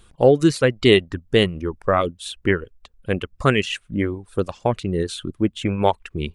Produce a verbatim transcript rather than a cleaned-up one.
All this I did to bend your proud spirit, and to punish you for the haughtiness with which you mocked me.